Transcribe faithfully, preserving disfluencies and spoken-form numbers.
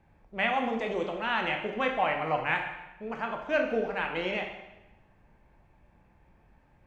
แม้ว่ามึงจะอยู่ตรงหน้าเนี่ยกูไม่ปล่อยมันหรอกนะมึงมาทำกับเพื่อนกูขนาดนี้เนี่ย